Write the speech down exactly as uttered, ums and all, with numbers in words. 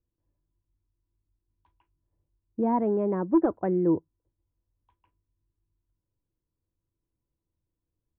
Yaron yana buga ƙwallo.